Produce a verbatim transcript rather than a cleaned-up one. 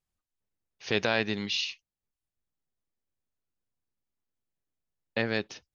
Feda edilmiş. Evet.